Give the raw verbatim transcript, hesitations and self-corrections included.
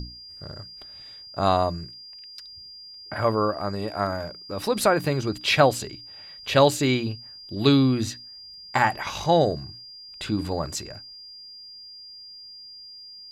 Uh, um, however, on the uh, the flip side of things with Chelsea, Chelsea lose at home to Valencia.